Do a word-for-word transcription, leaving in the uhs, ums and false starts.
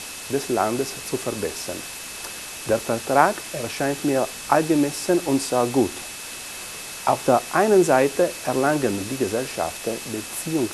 des Landes zu verbessern. Der Vertrag erscheint mir angemessen und sehr gut. Auf der einen Seite erlangen die Gesellschaften Beziehung